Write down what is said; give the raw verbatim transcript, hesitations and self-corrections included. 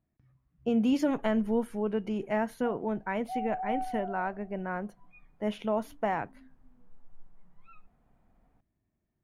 In diesem Entwurf wurde die erste und einzige Einzellage genannt, der Schlossberg.